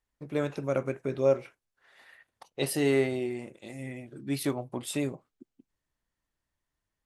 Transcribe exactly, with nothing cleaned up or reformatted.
simplemente para perpetuar ese eh, vicio compulsivo.